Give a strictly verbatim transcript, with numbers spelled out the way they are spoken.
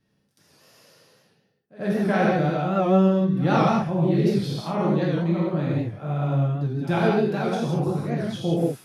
Even kijken. Uh, ja, oh jezus, Aaron, jij doet niet ook mee. Uh, de, de Duitse Hoge Rechtshof